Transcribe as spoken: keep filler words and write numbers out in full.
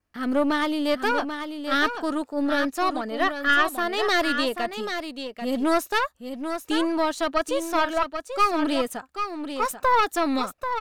हाम्रो मालीले त आँपको रुख उम्रन्छ भनेर आशा नै मारिदिएका थिए। हेर्नुहोस् त, हेर्नुहोस् तीन वर्षपछि सर्लक्क उम्रिएछ। कस्तो अचम्म!